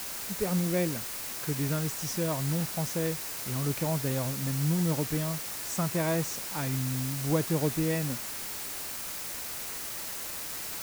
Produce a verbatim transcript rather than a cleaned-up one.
super nouvelle que des investisseurs non français, et en l'occurrence d'ailleurs même non européens, s'intéressent à une boîte européenne